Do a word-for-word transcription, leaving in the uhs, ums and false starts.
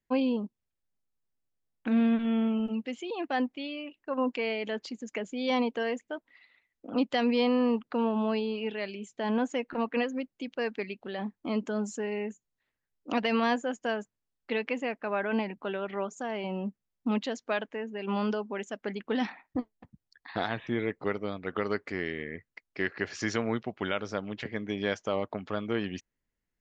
Muy, mm, pues sí, infantil, como que los chistes que hacían y todo esto. Y también como muy realista, no sé, como que no es mi tipo de película. Entonces, además hasta creo que se acabaron el color rosa en muchas partes del mundo por esa película. Ah, sí, recuerdo, recuerdo que, que, que se hizo muy popular, o sea, mucha gente ya estaba comprando y